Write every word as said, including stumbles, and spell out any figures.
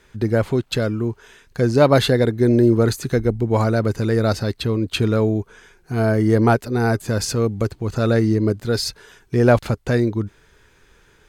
ድጋፎች አሉ። ከዛ ባሻገር ግን ዩኒቨርሲቲ ከገቡ በኋላ በተለይ ራሳቸውን ችለው የማጥናት ያሰቡበት ቦታ ላይ የመድረስ ሌላ ፈታኝ ጉዳይ